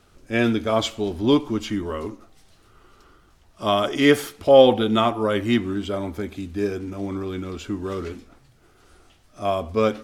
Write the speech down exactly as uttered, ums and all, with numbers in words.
and the Gospel of Luke, which he wrote. Uh, if Paul did not write Hebrews, I don't think he did. No one really knows who wrote it. Uh, but